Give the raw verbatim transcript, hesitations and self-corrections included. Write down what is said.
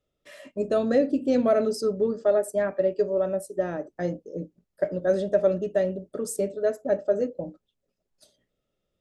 Então, meio que quem mora no subúrbio fala assim, ah, peraí que eu vou lá na cidade. Aí, eh, no caso, a gente está falando que está indo para o centro da cidade fazer compra.